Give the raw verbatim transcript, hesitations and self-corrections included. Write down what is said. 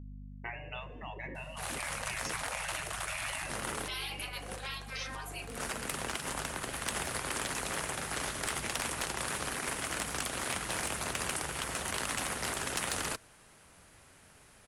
ăn nướng đồ các thứ luôn. À, cái này cũng ăn ăn mà xịt.